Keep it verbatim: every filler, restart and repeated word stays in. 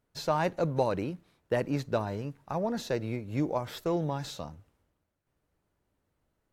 inside a body that is dying, I want to say to you, you are still my son.